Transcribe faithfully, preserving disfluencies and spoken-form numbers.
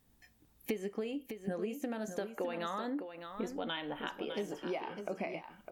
physically, physically the least amount of stuff going on, going on is when I'm the happiest. Is, yeah. Is, okay. Yeah.